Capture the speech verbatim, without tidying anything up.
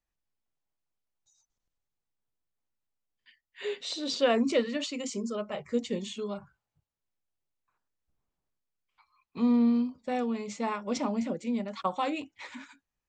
是是啊，你简直就是一个行走的百科全书啊！嗯，再问一下，我想问一下我今年的桃花运。